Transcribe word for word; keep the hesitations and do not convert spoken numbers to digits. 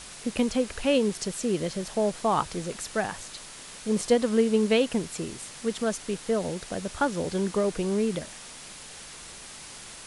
who can take pains to see that his whole thought is expressed, instead of leaving vacancies which must be filled by the puzzled and groping reader.